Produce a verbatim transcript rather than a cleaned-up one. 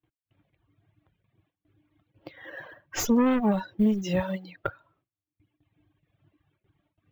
Слава медяник.